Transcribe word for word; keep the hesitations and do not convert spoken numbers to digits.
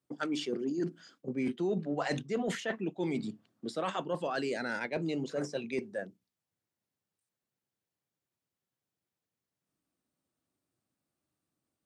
محامي شرير وبيتوب وبقدمه في شكل كوميدي. بصراحة برافو عليه، انا عجبني المسلسل جدا.